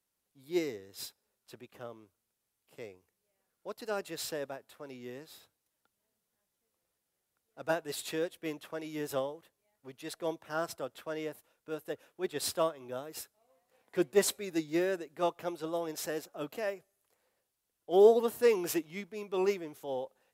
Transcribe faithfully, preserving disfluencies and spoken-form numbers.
years to become king. What did I just say about twenty years? About this church being twenty years old? We've just gone past our twentieth birthday. We're just starting, guys. Could this be the year that God comes along and says, okay, all the things that you've been believing for